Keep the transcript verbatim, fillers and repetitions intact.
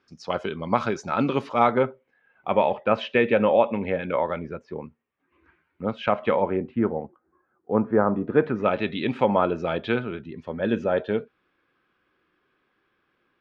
im Zweifel immer mache, ist eine andere Frage. Aber auch das stellt ja eine Ordnung her in der Organisation. Das schafft ja Orientierung. Und wir haben die dritte Seite, die informale Seite oder die informelle Seite.